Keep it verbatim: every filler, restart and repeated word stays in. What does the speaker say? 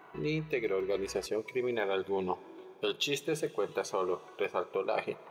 ni integró organización criminal alguno. El chiste se cuenta solo, resaltó Laje.